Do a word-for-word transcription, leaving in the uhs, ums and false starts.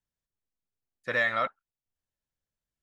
แสดงแล้ว